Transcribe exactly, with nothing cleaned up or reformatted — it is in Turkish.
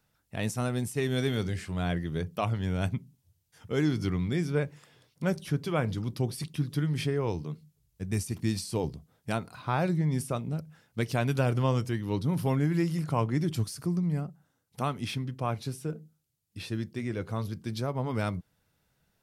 Yani insanlar beni sevmiyor demiyordun Schumacher gibi tahminen. Öyle bir durumdayız ve evet, kötü bence bu toksik kültürün bir şeyi oldu. Destekleyicisi oldu. Yani her gün insanlar ve kendi derdimi anlatıyor gibi oldu. Formula bir ile ilgili kavga ediyor. Çok sıkıldım ya. Tamam, işin bir parçası. İşte bitti geliyor. Comes with the job ama ben